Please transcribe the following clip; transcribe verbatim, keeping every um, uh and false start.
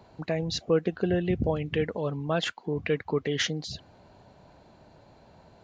Sometimes particularly pointed or much quoted quotations.